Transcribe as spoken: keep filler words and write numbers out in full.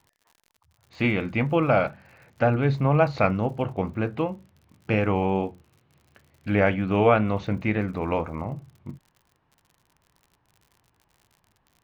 Sí, el tiempo la tal vez no la sanó por completo, pero le ayudó a no sentir el dolor, ¿no?